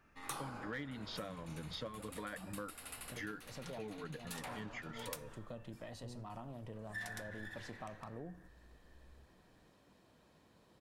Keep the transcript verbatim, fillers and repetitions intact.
draining sound and saw the black murk jerk forward an inch or so. Juga di P S S Semarang yang didatangkan dari Persipal Palu.